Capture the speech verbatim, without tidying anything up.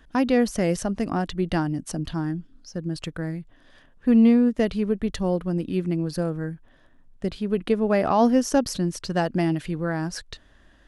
"I dare say something ought to be done at some time," said Mister Grey, who knew that he would be told when the evening was over that he would give away all his substance to that man if he were asked.